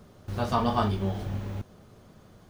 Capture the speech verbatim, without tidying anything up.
เราซ้อมละครกี่โมง